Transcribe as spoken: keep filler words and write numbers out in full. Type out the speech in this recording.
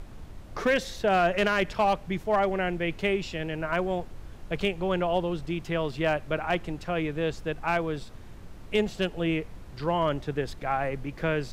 Chris uh, and I talked before I went on vacation, and I won't, I can't go into all those details yet, but I can tell you this, that I was instantly drawn to this guy because